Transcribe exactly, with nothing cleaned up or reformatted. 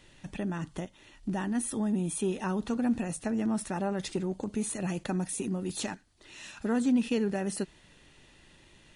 Premate. Danas u emisiji Autogram predstavljamo stvaralački rukopis Rajka Maksimovića. Rođen je hiljadu devetsto